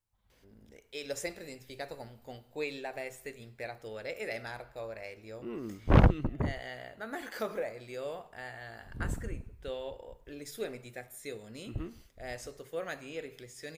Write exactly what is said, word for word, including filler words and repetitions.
E l'ho sempre identificato con, con quella veste di imperatore ed è Marco Aurelio. Mm. eh, ma Marco Aurelio eh, ha scritto le sue meditazioni mm-hmm. eh, sotto forma di riflessioni